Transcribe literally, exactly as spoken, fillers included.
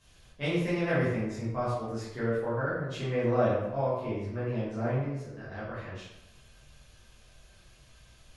Anything and everything seemed possible to secure it for her, and she made light of all Katie's many anxieties and apprehensions.